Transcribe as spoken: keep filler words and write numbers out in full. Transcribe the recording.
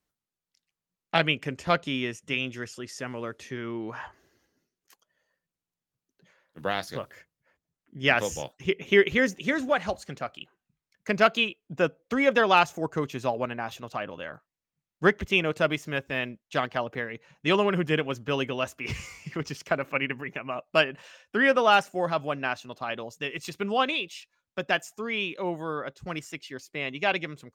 I mean, Kentucky is dangerously similar to Nebraska. Look, yes. Here, here's here's what helps Kentucky. Kentucky, the three of their last four coaches all won a national title there. Rick Pitino, Tubby Smith, and John Calipari. The only one who didn't was Billy Gillispie, which is kind of funny to bring him up. But three of the last four have won national titles. It's just been one each, but that's three over a twenty-six year span. You got to give them some